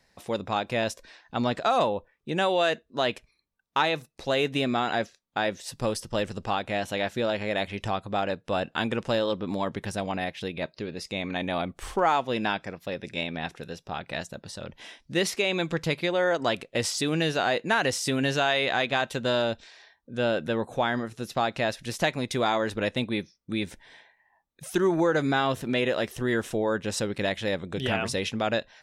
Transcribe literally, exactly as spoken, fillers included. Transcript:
for the podcast, I'm like, oh, you know what? Like, I have played the amount I've I've supposed to play for the podcast. Like, I feel like I could actually talk about it, but I'm going to play a little bit more because I want to actually get through this game, and I know I'm probably not going to play the game after this podcast episode. This game in particular, like, as soon as I, not as soon as I, I got to the, the, the requirement for this podcast, which is technically two hours, but I think we've, we've, through word of mouth, made it like three or four just so we could actually have a good yeah. conversation about it.